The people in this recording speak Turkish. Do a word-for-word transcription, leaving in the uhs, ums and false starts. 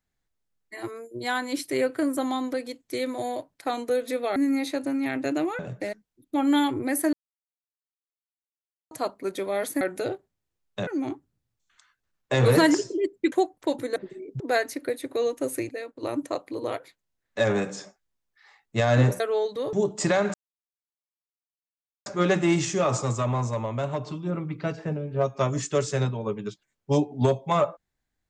Em, Yani işte yakın zamanda gittiğim o tandırcı var. Senin yaşadığın yerde de var. E, Evet. Sonra mesela tatlıcı var. Vardı. Evet. Var mı? Evet. Özellikle çok popüler Belçika çikolatasıyla yapılan tatlılar. Evet. Yani Çok güzel oldu. bu trend böyle değişiyor aslında zaman zaman. Ben hatırlıyorum birkaç sene önce, hatta üç dört sene de olabilir. Bu lokma